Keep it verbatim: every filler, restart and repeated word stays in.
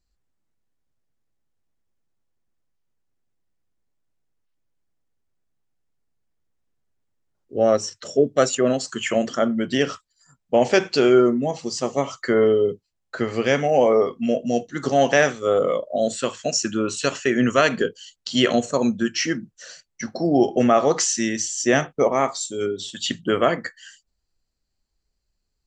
Ouah, c'est trop passionnant ce que tu es en train de me dire. Bah, en fait, euh, moi, il faut savoir que, que vraiment, euh, mon, mon plus grand rêve euh, en surfant, c'est de surfer une vague qui est en forme de tube. Du coup, au Maroc, c'est, c'est un peu rare ce, ce type de vague.